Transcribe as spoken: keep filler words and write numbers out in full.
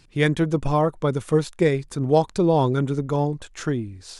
He entered the park by the first gate and walked along under the gaunt trees.